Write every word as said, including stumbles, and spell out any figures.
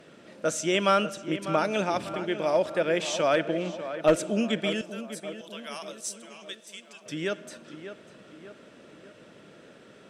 dass jemand mit mangelhaftem Gebrauch der Rechtschreibung als ungebildet oder gar als dumm betitelt wird,